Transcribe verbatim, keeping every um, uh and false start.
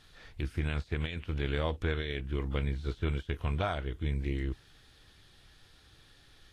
il finanziamento delle opere di urbanizzazione secondaria, quindi